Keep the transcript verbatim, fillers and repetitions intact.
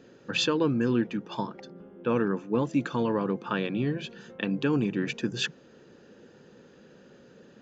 Marcella Miller DuPont, daughter of wealthy Colorado pioneers and donators to the school.